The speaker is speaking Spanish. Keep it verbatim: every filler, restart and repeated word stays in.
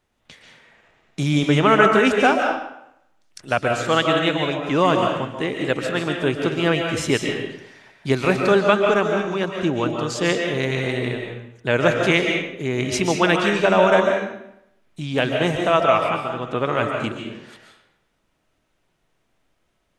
Y me llamaron a una entrevista, la persona, yo tenía como veintidós años, ponte, y la persona que me entrevistó tenía veintisiete. Y el resto del banco era muy, muy antiguo. Entonces, eh, la verdad es que eh, hicimos buena química laboral y al mes estaba trabajando, me contrataron al tiro.